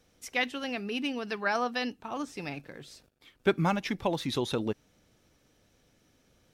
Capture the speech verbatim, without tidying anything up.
scheduling a meeting with the relevant policymakers. But monetary policy is also